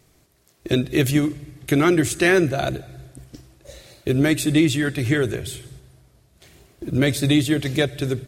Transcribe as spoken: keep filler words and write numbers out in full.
And if you can understand that, it makes it easier to hear this. It makes it easier to get to the